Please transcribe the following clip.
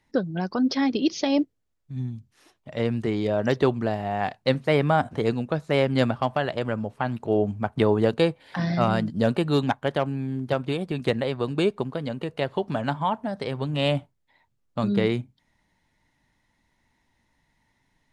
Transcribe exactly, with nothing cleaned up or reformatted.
Tưởng là con trai thì ít xem. Ừ. Em thì ờ, nói chung là em xem á thì em cũng có xem, nhưng mà không phải là em là một fan cuồng, mặc dù những cái ờ, À, những cái gương mặt ở trong trong chuyến chương trình đó em vẫn biết, cũng có những cái ca khúc mà nó hot đó thì em vẫn nghe. Còn ừ. chị?